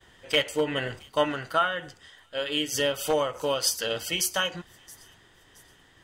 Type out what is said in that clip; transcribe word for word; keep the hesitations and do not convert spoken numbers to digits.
Catwoman common card uh, is a four cost uh, Fist type.